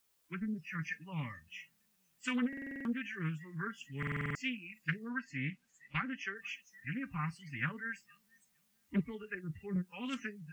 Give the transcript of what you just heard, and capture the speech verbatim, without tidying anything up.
within the church at large. So when they come to Jerusalem, verse four, received, they were received by the church and the apostles, the elders, and so that they reported all the things